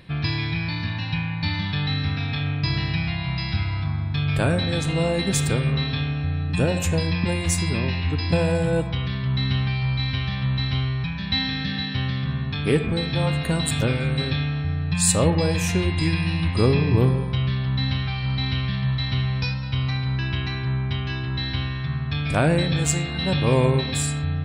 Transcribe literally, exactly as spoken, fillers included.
Time is like a stone that shines places on the path. It will not come back, so why should you go on? Time is in a box